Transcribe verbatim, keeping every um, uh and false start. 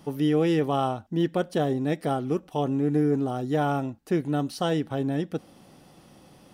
วี โอ เอ ว่ามีปัจจัยในการลดผ่อนอื่นๆหลายอย่างถูกนําใช้ภายใน